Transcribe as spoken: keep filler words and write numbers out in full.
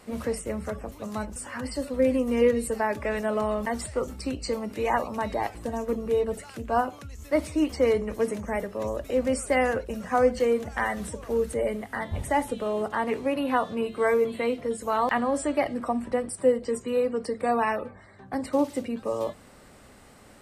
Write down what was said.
and Christian for a couple of months. I was just really nervous about going along. I just thought the teaching would be out of my depth and I wouldn't be able to keep up. The teaching was incredible. It was so encouraging and supporting and accessible, and it really helped me grow in faith as well, and also getting the confidence to just be able to go out and talk to people.